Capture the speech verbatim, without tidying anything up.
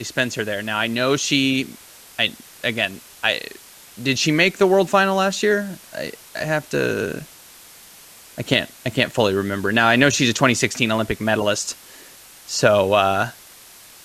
Spencer there. Now I know she, I again, I did she make the world final last year? I, I have to, I can't, I can't fully remember. Now I know she's a twenty sixteen Olympic medalist, so uh,